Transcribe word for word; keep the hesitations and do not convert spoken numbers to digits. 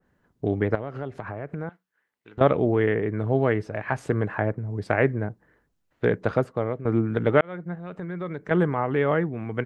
وبيتوغّل في حياتنا لدر وإن هو يس يحسّن من حياتنا ويساعدنا في اتخاذ قراراتنا ل لدرجة إن إحنا دلوقتي بنقدر نتكلّم مع الAI وما